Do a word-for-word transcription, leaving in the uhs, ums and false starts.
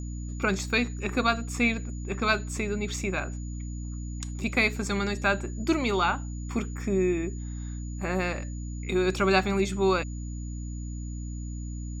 Pronto, isto foi acabado de sair, acabado de sair da universidade. Fiquei a fazer uma noitada, dormi lá, porque uh, eu, eu trabalhava em Lisboa.